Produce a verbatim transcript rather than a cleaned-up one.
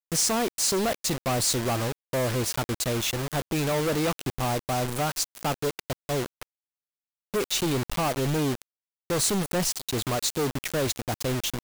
The site selected by Sir Ranulph for his habitation had been already occupied by a vast fabric of oak, which he in part removed, though some vestiges might still be traced of that ancient